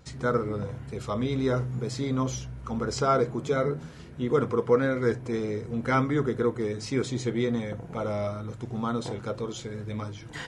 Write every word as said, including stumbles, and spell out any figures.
Visitar este, familia, vecinos, conversar, escuchar y bueno, proponer este, un cambio que creo que sí o sí se viene para los tucumanos el catorce de mayo.